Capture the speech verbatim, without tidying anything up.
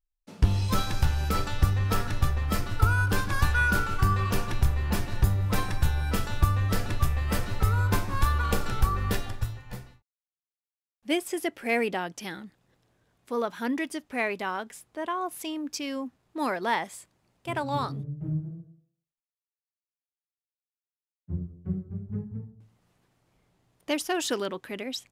This is a prairie dog town, full of hundreds of prairie dogs that all seem to, more or less, get along. They're social little critters,